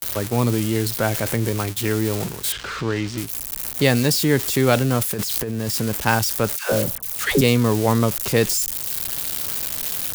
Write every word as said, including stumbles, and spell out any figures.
Like one of the years back, I think the Nigeria one was crazy. Yeah, and this year too, I don't know if it's been this in the past, but the pre-game or warm-up kits,